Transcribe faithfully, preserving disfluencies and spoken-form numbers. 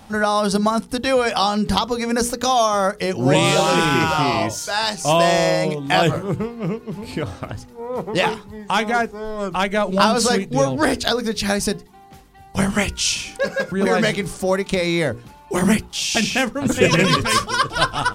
one hundred dollars a month to do it on top of giving us the car. It was really? the best oh, thing ever. God. Yeah. I got I got one I was like, deal. We're rich. I looked at Chad. I said, we're rich. We were making forty K a year. We're rich. I never made anything.